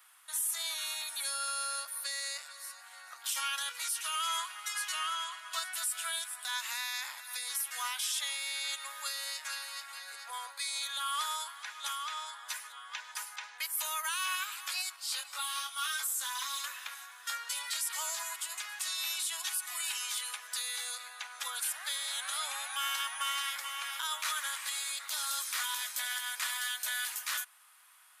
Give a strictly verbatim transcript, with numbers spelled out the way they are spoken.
Seeing your face, I'm trying to be strong, strong, but the strength I have is washing away. It won't be long, long before I get you by my side and just hold you, tease you, squeeze you, till what's been on my mind. I wanna be up right now, now, now.